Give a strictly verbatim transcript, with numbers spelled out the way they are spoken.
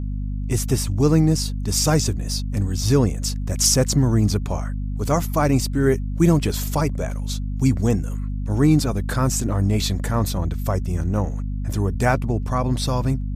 It's this willingness, decisiveness, and resilience that sets Marines apart. With our fighting spirit, we don't just fight battles, we win them. Marines are the constant our nation counts on to fight the unknown. And through adaptable problem solving,